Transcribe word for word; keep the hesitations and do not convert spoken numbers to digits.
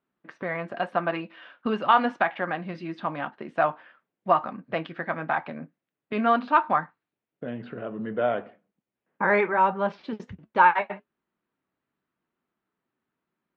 experience as somebody who's on the spectrum and who's used homeopathy. So welcome. Thank you for coming back and being willing to talk more. Thanks for having me back. All right, Rob, let's just dive